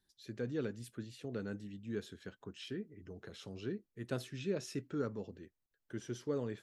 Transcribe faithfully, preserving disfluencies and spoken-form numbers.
c'est-à-dire la disposition d'un individu à se faire coacher et donc à changer, est un sujet assez peu abordé. Que ce soit dans les